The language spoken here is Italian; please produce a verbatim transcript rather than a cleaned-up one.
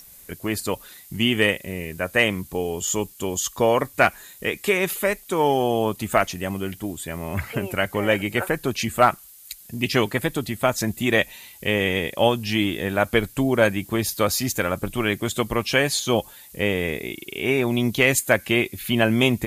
per questo vive eh, da tempo sotto scorta. Eh, che effetto ti fa, ci diamo del tu, siamo sì, tra colleghi, certo. Che effetto ci fa, dicevo, che effetto ti fa sentire eh, oggi eh, l'apertura di questo, assistere all'apertura di questo processo eh, e un'inchiesta che finalmente